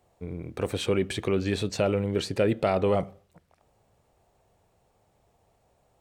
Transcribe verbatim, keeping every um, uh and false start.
professore di psicologia sociale all'Università di Padova,